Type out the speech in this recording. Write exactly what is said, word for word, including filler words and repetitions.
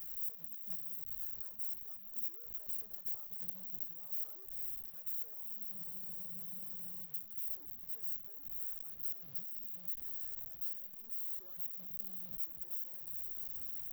So I'm Sudha Murthy, President and founder of Unity Law Firm, and I'm so honored to interest you on two brilliant attorneys who are here with me to share